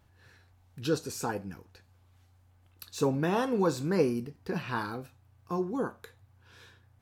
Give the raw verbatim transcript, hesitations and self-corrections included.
Just a side note. So man was made to have a work.